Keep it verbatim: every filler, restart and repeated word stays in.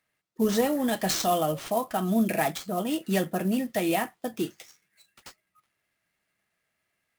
Poseu una cassola al foc amb un raig d'oli i el pernil tallat petit.